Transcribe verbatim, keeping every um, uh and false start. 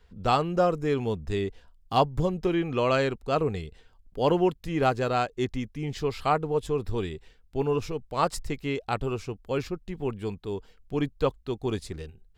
দানদারদের মধ্যে আভ্যন্তরীণ লড়াইয়ের কারণে পরবর্তী রাজারা এটি তিনশো ষাট বছর ধরে পনেরোশো পাঁচ থেকে আঠারোশো পঁয়ষট্টি পর্যন্ত পরিত্যক্ত করেছিলেন